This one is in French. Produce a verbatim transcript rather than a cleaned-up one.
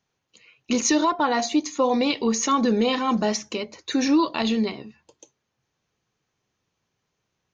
Il sera par la suite formé au sein de Meyrin Basket, toujours à Genève.